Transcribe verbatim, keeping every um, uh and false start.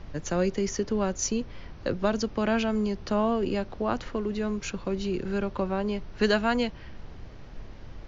całej tej sytuacji bardzo poraża mnie to, jak łatwo ludziom przychodzi wyrokowanie, wydawanie